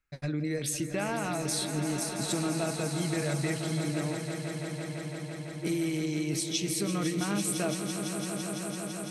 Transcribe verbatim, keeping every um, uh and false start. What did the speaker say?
All'università sono andata a vivere a Berlino e ci sono rimasta